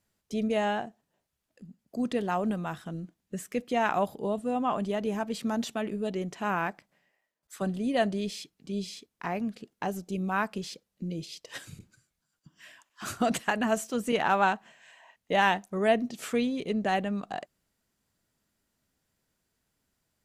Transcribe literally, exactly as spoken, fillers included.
die mir gute Laune machen. Es gibt ja auch Ohrwürmer und ja, die habe ich manchmal über den Tag von Liedern, die ich, die ich eigentlich, also die mag ich nicht. Und dann hast du sie aber, ja, rent-free in deinem